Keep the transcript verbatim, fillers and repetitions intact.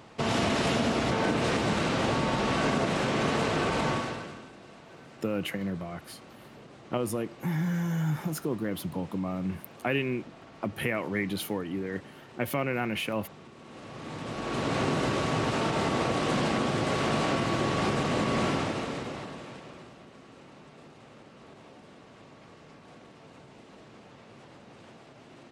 The trainer box. I was like, eh, let's go grab some Pokemon. I didn't uh, pay outrageous for it either. I found it on a shelf.